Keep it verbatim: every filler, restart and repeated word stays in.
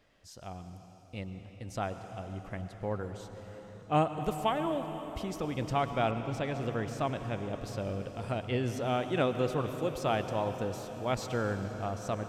um, in inside uh, Ukraine's borders. Uh, the final piece that we can talk about, and this I guess is a very summit-heavy episode, uh, is uh, you know the sort of flip side to all of this Western uh, summit